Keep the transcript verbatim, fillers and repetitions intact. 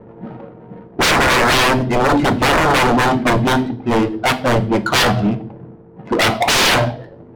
In which a general element was used to place after the ecology to acquire